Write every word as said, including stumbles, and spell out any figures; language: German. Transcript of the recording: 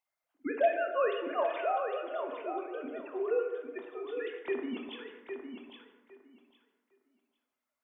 Mit einer solchen Auflage Methode wird uns nicht gedient.